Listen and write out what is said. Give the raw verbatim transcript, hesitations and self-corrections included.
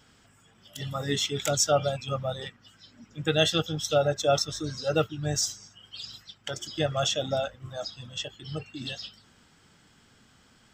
ये हमारे शेर खान साहब हैं जो हमारे इंटरनेशनल फिल्म स्टार हैं, चार सौ से ज़्यादा फिल्में कर चुके हैं माशाल्लाह। इन्होंने अपनी हमेशा खिदमत की है।